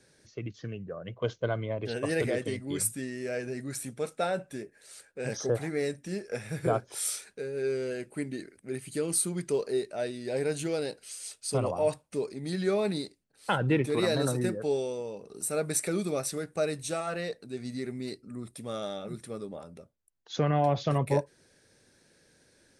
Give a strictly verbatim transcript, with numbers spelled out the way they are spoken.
sedici milioni. Questa è la mia Bisogna risposta dire che hai dei definitiva. gusti, hai dei gusti importanti, eh, Sì, complimenti. grazie. Eh, quindi verifichiamo subito e hai, hai ragione, Meno sono male. otto i milioni. Ah, In addirittura teoria il meno nostro di dieci. tempo sarebbe scaduto, ma se vuoi pareggiare devi dirmi l'ultima l'ultima domanda. Sono, sono po- Perché?